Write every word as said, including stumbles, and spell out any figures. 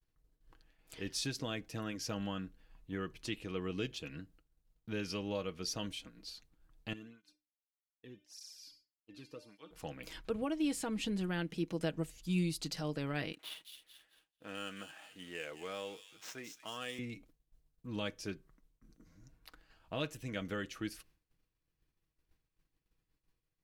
It's just like telling someone you're a particular religion. There's a lot of assumptions, and it's it just doesn't work for me. But what are the assumptions around people that refuse to tell their age? Um, yeah, well, see, I like to, I like to think I'm very truthful.